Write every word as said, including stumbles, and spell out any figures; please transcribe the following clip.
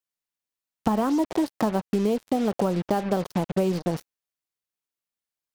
Paràmetres que defineixen la qualitat dels serveis de